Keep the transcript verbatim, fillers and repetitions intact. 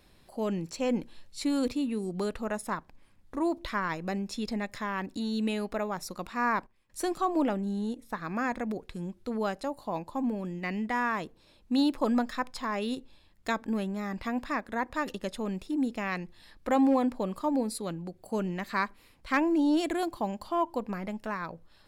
คนเช่นชื่อที่อยู่เบอร์โทรศัพท์รูปถ่ายบัญชีธนาคารอีเมลประวัติสุขภาพซึ่งข้อมูลเหล่านี้สามารถระบุถึงตัวเจ้าของข้อมูลนั้นได้มีผลบังคับใช้กับหน่วยงานทั้งภาครัฐภาคเอกชนที่มีการประมวลผลข้อมูลส่วนบุคคลนะคะทั้งนี้เรื่องของข้อกฎหมายดังกล่าว